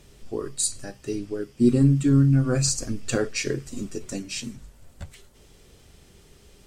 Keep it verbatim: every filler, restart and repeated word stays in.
reports that they were beaten during arrest and tortured in detention.